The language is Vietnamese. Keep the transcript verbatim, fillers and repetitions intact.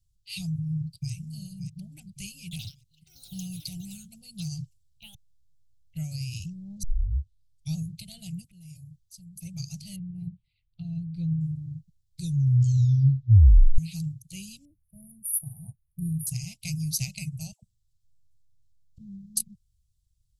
hầm khoảng bốn năm tiếng gì đó ờ, cho nó nó mới ngọt. Rồi ờ, cái đó là nước lèo, xong phải bỏ thêm uh, gừng gừng hành tím, xả, ừ, xả càng nhiều xả càng tốt.